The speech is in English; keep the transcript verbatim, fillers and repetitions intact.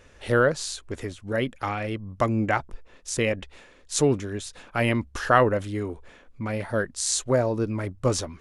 Harris, with his right eye bunged up, said, "Soldiers, I am proud of you." My heart swelled in my bosom.